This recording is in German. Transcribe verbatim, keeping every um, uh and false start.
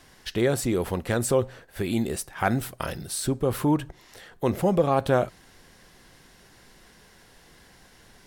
Steyer, C E O von CanSol, für ihn ist Hanf ein Superfood. Und Fondsberater